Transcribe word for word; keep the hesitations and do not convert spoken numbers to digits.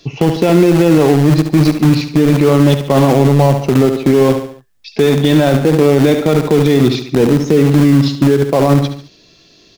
Bu sosyal medyada o vıcık vıcık ilişkileri görmek bana onumu hatırlatıyor. İşte genelde böyle karı koca ilişkileri, sevgili ilişkileri falan çıkıyor.